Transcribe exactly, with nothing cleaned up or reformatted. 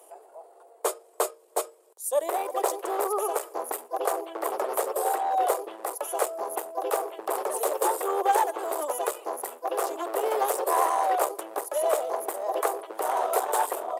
Said it ain't what you do. Said if I do what I do, she would be like that.